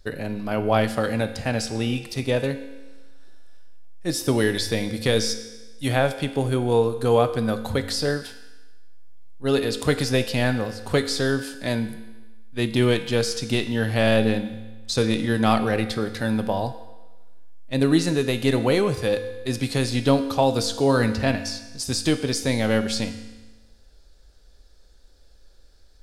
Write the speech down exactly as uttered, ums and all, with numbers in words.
and my wife are in a tennis league together. It's the weirdest thing because you have people who will go up and they'll quick serve, really as quick as they can. They'll quick serve, and they do it just to get in your head and so that you're not ready to return the ball. And the reason that they get away with it is because you don't call the score in tennis. It's the stupidest thing I've ever seen.